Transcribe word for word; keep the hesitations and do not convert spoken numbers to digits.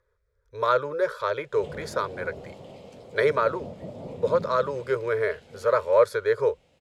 مالو نے خالی ٹوکری سامنے رکھ دی۔ نہیں مالو، بہت آلو اگے ہوئے ہیں، ذرا غور سے دیکھو۔